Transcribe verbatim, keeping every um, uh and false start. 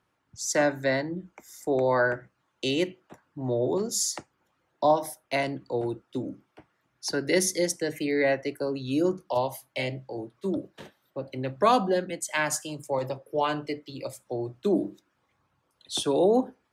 seven four eight moles of N O two. So this is the theoretical yield of N O two. But in the problem, it's asking for the quantity of O two. So